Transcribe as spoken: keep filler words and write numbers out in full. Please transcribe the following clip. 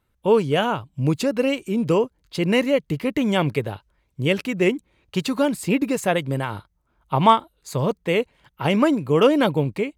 ᱳᱦ ᱤᱭᱟ, ᱢᱩᱪᱟᱹᱫ ᱨᱮ ᱤᱧ ᱫᱚ ᱪᱮᱱᱱᱟᱭ ᱨᱮᱭᱟᱜ ᱴᱤᱠᱤᱴ ᱤᱧ ᱧᱟᱢ ᱠᱮᱫᱟ ᱾ ᱧᱮᱞ ᱠᱤᱫᱟᱹᱧ ᱠᱤᱪᱷᱩᱜᱟᱱ ᱥᱤᱴ ᱜᱮ ᱥᱟᱨᱮᱡ ᱢᱮᱱᱟᱜᱼᱟ ᱾ ᱟᱢᱟᱜ ᱥᱚᱦᱚᱫ ᱛᱮ ᱟᱭᱢᱟᱧ ᱜᱚᱲᱚᱭ ᱱᱟ ᱜᱚᱢᱠᱮ ᱾